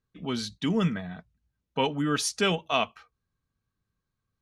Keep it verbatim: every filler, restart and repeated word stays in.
was doing that, but we were still up